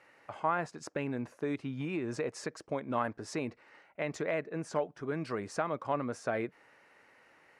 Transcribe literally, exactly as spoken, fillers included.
the highest it's been in thirty years at six point nine percent. And to add insult to injury, some economists say